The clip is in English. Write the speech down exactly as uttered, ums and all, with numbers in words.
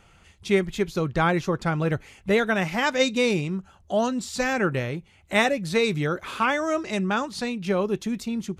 championships, though, died a short time later. They are going to have a game on Saturday at Xavier. Hiram and Mount Saint Joe, the two teams who